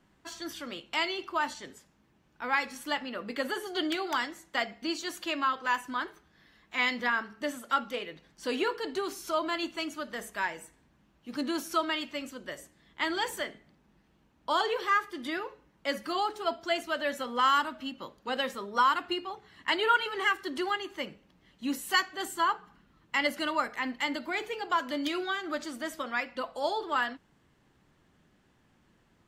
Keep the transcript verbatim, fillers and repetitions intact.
Questions for me? Any questions? All right, just let me know, because this is the new ones that these just came out last month, and um, this is updated. So you could do so many things with this, guys. You can do so many things with this. And listen, all you have to do is go to a place where there's a lot of people, where there's a lot of people, and you don't even have to do anything. You set this up, and it's going to work. And, and the great thing about the new one, which is this one, right? The old one,